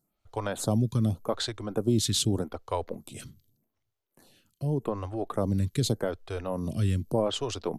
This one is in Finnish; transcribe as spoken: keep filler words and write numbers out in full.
Koneessa on mukana kaksikymmentäviisi suurinta kaupunkia. Auton vuokraaminen kesäkäyttöön on aiempaa suositumpaa.